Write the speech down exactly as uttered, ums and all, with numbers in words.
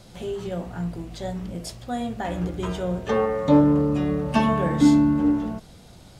arpeggio on 古筝. It's playing by individual fingers.